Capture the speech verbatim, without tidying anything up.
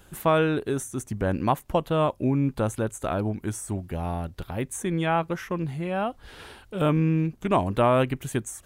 Im Fall ist es die Band Muff Potter und das letzte Album ist sogar dreizehn Jahre schon her. Ähm, genau, und da gibt es jetzt